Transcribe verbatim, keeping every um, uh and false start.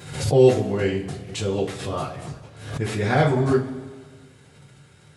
all the way till five. If you have a